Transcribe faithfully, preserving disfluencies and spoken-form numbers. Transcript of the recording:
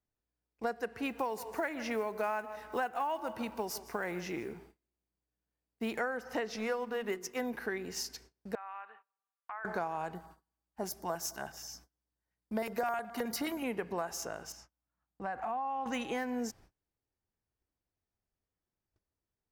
Let the peoples praise you, O God. Let all the peoples praise you. The earth has yielded its increase. God, our God, has blessed us. May God continue to bless us. Let all the ends